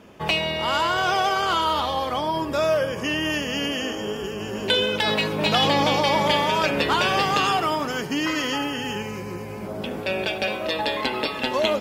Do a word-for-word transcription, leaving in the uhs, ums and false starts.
Out on the hill, Lord, out on the hill. Oh,